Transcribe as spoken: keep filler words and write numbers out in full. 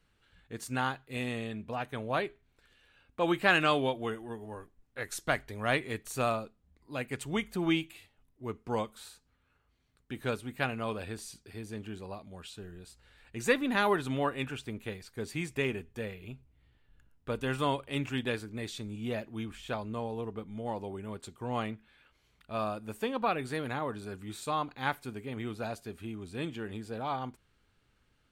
It's not in black and white, but we kind of know what we're, we're, we're expecting, right? It's uh, like it's week to week with Brooks because we kind of know that his his injury is a lot more serious. Xavier Howard is a more interesting case because he's day to day, but there's no injury designation yet. We shall know a little bit more, although we know it's a groin. Uh, the thing about Xavier Howard is that if you saw him after the game, he was asked if he was injured, and he said, oh, I'm